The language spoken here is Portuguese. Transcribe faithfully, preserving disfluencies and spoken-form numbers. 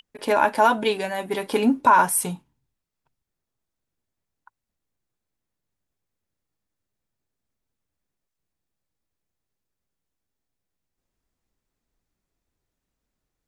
aquela, aquela briga, né? Vira aquele impasse.